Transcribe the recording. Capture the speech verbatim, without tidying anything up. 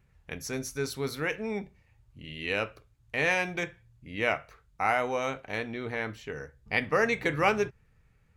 And since this was written, yep and yep, Iowa and New Hampshire. And Bernie could run the